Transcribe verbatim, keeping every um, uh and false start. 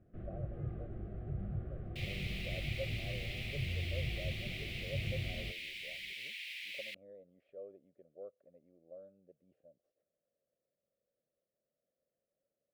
show that you can work and that you learn the defense.